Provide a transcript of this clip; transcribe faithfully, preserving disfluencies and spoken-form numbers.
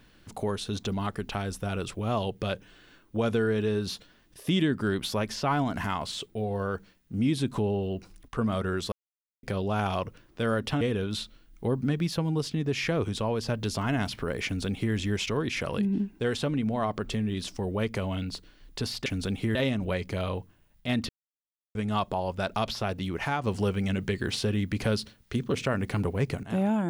of course, has democratized that as well. But whether it is theater groups like Silent House or musical promoters like Go Loud, there are a ton of creatives, or maybe someone listening to this show who's always had design aspirations, and here's your story, Shelley. Mm-hmm. There are so many more opportunities for Wacoans to stay and here in Waco and to giving up all of that upside that you would have of living in a bigger city, because people are starting to come to Waco now. They are.